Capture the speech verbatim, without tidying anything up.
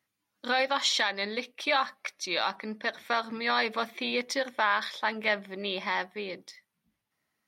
Roedd Osian yn licio actio ac yn perfformio efo Theatr Fach Llangefni hefyd.